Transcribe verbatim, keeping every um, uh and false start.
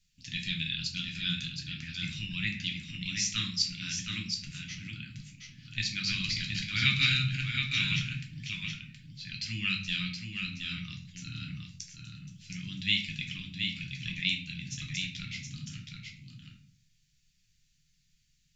Inte det filmen är väldigt väldigt väldigt vi har inte gjort någon instans som är beroende på funktioner. Det är som jag sa, ska vi ska klarare, klarare. Så jag tror att jag tror att jag att att för att undvika det klart undvika det lägger in den instans i